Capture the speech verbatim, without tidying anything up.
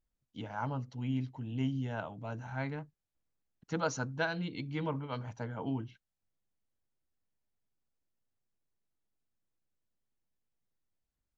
يعني عمل طويل كلية او بعد حاجة، تبقى صدقني الجيمر بيبقى محتاجها. اقول